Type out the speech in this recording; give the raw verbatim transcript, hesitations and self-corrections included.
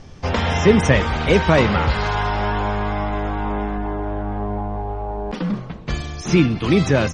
cent set F M. Sintonitzes